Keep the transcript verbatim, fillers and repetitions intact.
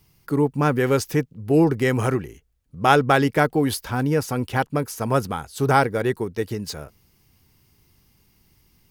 रूपमा व्यवस्थित बोर्ड गेमहरूले बालबालिकाको स्थानीय सङ्ख्यात्मक समझमा सुधार गरेको देखिन्छ।